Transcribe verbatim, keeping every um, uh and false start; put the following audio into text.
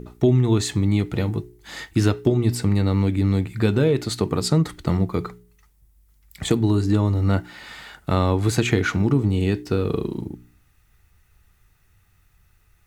помнилось мне прям вот и запомнится мне на многие-многие года, это сто процентов, потому как все было сделано на высочайшем уровне, и это